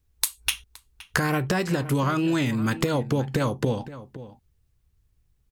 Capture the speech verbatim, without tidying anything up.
Karatac latwok angwen ma te opok te opok.